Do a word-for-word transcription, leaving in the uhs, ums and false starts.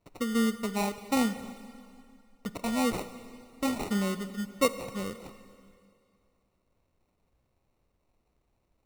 to leave without thanks, its eyes fascinated and fixed.